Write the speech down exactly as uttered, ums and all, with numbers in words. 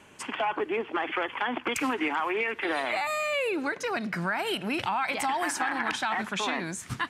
To talk with you. It's my first time speaking with you. How are you today? Yay! We're doing great. We are. It's yeah. always fun when we're shopping for shoes.